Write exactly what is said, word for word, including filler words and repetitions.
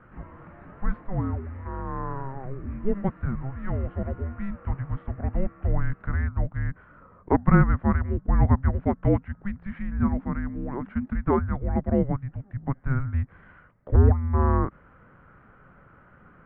Questo è un, uh, un buon battello. Io sono convinto di questo prodotto e credo che a breve faremo quello che abbiamo fatto oggi qui in Sicilia, lo faremo al Centro Italia con la prova di tutti i battelli con... Uh,